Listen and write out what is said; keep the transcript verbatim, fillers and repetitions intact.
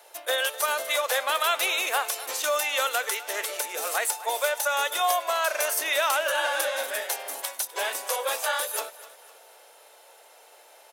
El patio de mamá mía se oía la gritería, la escopeta yo marcial. La escopeta yo